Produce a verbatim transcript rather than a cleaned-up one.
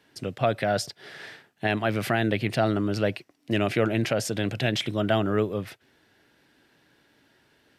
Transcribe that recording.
to the podcast. Um, I have a friend, I keep telling him, is like, you know, if you're interested in potentially going down a route of